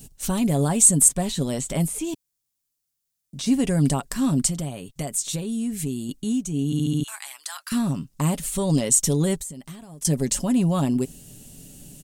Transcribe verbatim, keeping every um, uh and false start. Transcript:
Find a licensed specialist and see Juvederm dot com today. That's J U V E D E R M dot com. Add fullness to lips in adults over twenty-one with